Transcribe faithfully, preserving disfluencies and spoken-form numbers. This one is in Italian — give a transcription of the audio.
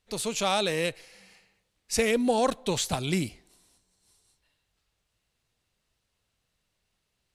sociale è: se è morto sta lì.